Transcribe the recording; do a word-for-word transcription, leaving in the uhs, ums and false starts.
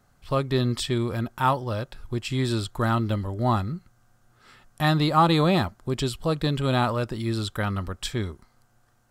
plugged into an outlet which uses ground number one, and the audio amp, which is plugged into an outlet that uses ground number two.